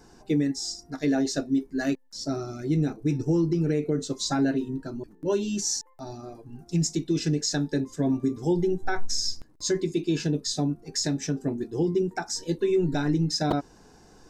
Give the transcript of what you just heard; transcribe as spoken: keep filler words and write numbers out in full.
documents na kailangan i-submit, like sa, yun nga, withholding records of salary income of employees, um, institution exempted from withholding tax, certification of exemption from withholding tax. Ito yung galing sa